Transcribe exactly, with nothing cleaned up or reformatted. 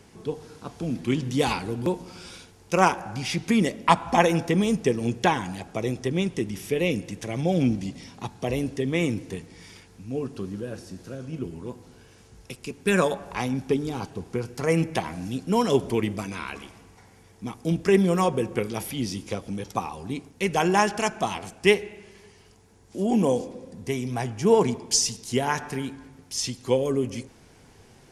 appunto il dialogo tra discipline apparentemente lontane, apparentemente differenti, tra mondi apparentemente molto diversi tra di loro, e che però ha impegnato per trent'anni non autori banali, ma un premio Nobel per la fisica come Pauli e dall'altra parte uno dei maggiori psichiatri, psicologi